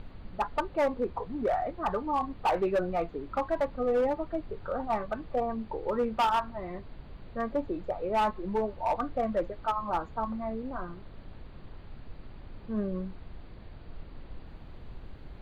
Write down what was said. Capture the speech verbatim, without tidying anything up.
Đặt bánh kem thì cũng dễ mà đúng không? Tại vì gần nhà chị có cái bakery á, có cái chị cửa hàng bánh kem của Rivan nè, nên cái chị chạy ra chị mua một ổ bánh kem về cho con là xong ngay mà. Ừ.